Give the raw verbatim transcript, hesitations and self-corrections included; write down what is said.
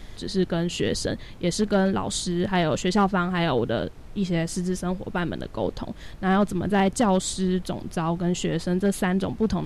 只是跟学生，也是跟老师，还有学校方，还有我的一些师资生伙伴们的沟通。那要怎么在教师、总召跟学生这三种不同